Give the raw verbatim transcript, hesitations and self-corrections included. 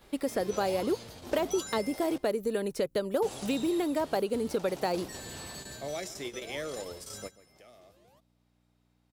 మౌలిక సదుపాయాలు ప్రతి అధికారి పరిధిలోని చట్టంలో విభిన్నంగా పరిగణించబడతాయి.